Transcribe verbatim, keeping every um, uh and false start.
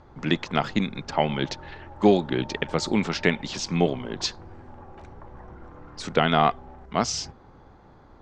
Blick nach hinten taumelt, gurgelt, etwas Unverständliches murmelt. Zu deiner... was?